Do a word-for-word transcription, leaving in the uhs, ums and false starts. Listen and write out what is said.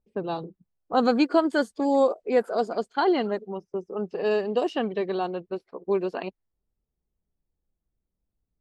lang. Aber wie kommt es, dass du jetzt aus Australien weg musstest und äh, in Deutschland wieder gelandet bist, obwohl du es eigentlich